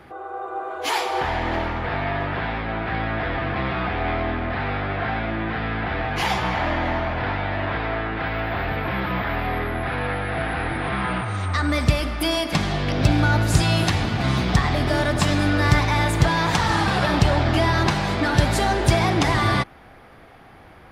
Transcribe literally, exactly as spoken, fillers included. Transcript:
I'm addicted, 끊임없이 나를 걸어주는 나의 에스파 이런 교감 너의 존재 나